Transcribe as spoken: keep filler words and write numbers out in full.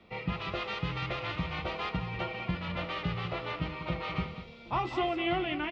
Also in the early nineties,